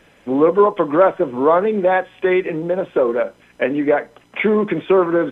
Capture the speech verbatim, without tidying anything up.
liberal progressive running that state in Minnesota, and you got true conservatives